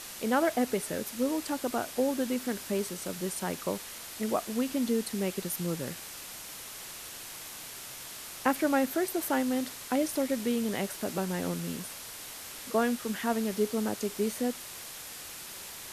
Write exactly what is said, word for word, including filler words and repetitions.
In other episodes, we will talk about all the different phases of this cycle and what we can do to make it smoother. After my first assignment, I started being an expat by my own means, going from having a diplomatic visa